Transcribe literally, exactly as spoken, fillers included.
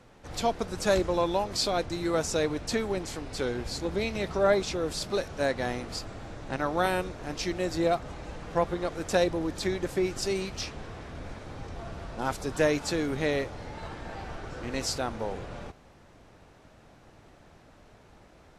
Top of the table alongside the U S A with two wins from two. Slovenia, Croatia have split their games, and Iran and Tunisia propping up the table with two defeats each after day two here in Istanbul.